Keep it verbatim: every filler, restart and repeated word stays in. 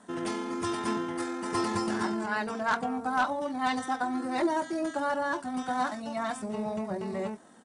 Ano na akong kaulan sa kanggalat, tingkara kang kaanyasungan.